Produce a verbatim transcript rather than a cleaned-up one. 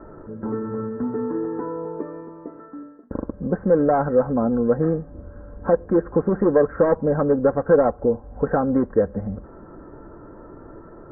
बिस्मिल्लाहिर्रहमानिर्रहीम। हज की इस खुसूसी वर्कशॉप में हम एक दफ़ा फिर आपको खुशामदीद कहते हैं।